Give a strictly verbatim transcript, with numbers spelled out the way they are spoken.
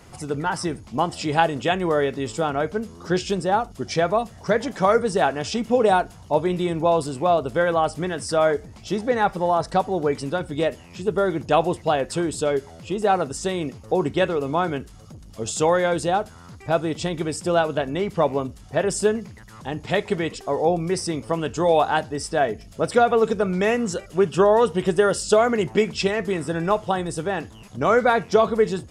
After the massive month she had in January at the Australian Open, Christian's out, Gracheva, Krejcikova's out. Now, she pulled out of Indian Wells as well at the very last minute, so she's been out for the last couple of weeks. And don't forget, she's a very good doubles player too, so she's out of the scene altogether at the moment. Osorio's out. Pavlyuchenkov is still out with that knee problem. Pedersen and Petkovic are all missing from the draw at this stage. Let's go have a look at the men's withdrawals because there are so many big champions that are not playing this event. Novak Djokovic is